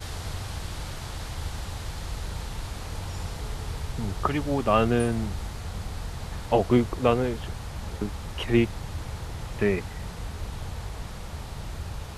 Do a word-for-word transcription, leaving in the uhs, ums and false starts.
음, 그리고 나는 어 그 나는 그 계획 때